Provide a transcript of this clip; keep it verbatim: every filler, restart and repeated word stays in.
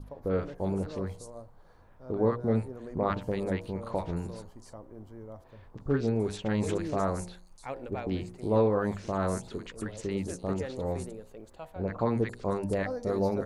were ominously. The workmen might have been making coffins. The prison was strangely silent, with the lowering silence which precedes a thunderstorm, and a convict on deck no longer